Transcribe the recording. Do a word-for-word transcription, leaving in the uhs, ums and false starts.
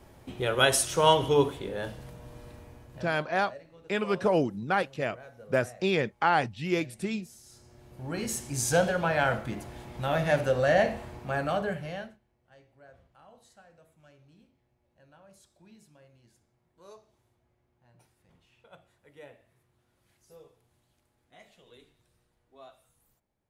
Yeah, right, strong hook here. Time out, enter the code NIGHTCAP. That's N I G H T. Wrist is under my armpit. Now I have the leg, my another hand, I grab outside of my knee, and now I squeeze my knees. Whoop, and finish. Again. So, actually, what